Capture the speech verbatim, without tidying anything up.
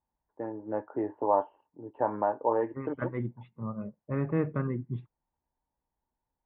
Denizine kıyısı var. Mükemmel. Oraya gittin Evet, ben mi? de gitmiştim oraya. Evet, evet, ben de gitmiştim.